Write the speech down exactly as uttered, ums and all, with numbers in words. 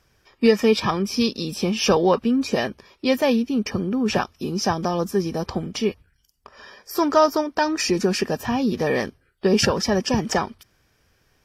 岳飞长期以前手握兵权，也在一定程度上影响到了自己的统治。宋高宗当时就是个猜疑的人，对手下的战将